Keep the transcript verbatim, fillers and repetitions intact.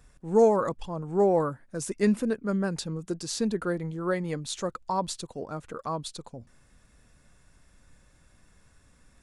roar upon roar, as the infinite momentum of the disintegrating uranium struck obstacle after obstacle.